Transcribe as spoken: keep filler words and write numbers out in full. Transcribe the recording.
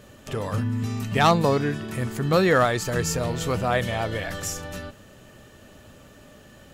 Store, downloaded and familiarized ourselves with iNavX.